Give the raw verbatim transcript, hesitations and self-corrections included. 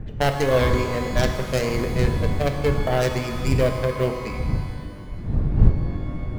popularity in aspartame is attested by the beta-hydroxy.